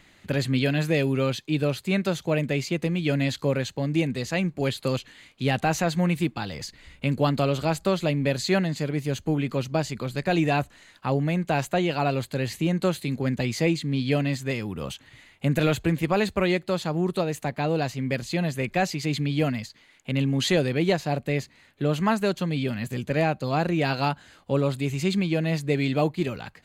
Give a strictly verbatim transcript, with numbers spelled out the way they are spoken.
tres millones de euros y doscientos cuarenta y siete millones correspondientes a impuestos y a tasas municipales. En cuanto a los gastos, la inversión en servicios públicos básicos de calidad aumenta hasta llegar a los trescientos cincuenta y seis millones de euros. Entre los principales proyectos, Aburto ha destacado las inversiones de casi seis millones en el Museo de Bellas Artes, los más de ocho millones del Teatro Arriaga o los dieciséis millones de Bilbao Kirolak.